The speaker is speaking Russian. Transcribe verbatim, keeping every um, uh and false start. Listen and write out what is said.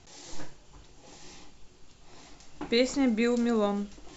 песня bill melon